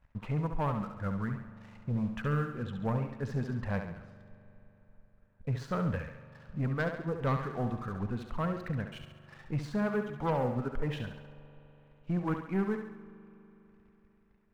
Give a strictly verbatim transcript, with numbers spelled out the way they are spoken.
He came upon Montgomery, and he turned as white as his antagonist. A Sunday, the immaculate Doctor Oldacre with his pious connection, a savage brawl with a patient. He would irrit